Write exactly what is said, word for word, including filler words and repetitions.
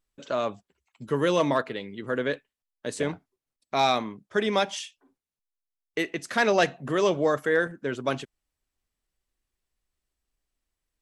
of guerrilla marketing. You've heard of it, I assume. Yeah. Um, pretty much, it, it's kind of like guerrilla warfare. There's a bunch of